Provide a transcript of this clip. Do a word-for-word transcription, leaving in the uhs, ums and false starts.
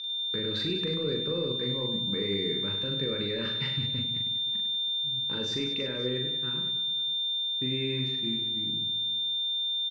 Pero sí, tengo de todo, tengo eh, bastante variedad. Así que a ver, ah, sí, sí, sí.